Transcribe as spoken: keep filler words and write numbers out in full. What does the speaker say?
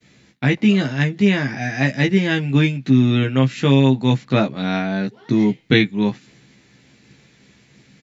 I think I think I, I I think I'm going to North Shore Golf Club uh to play golf.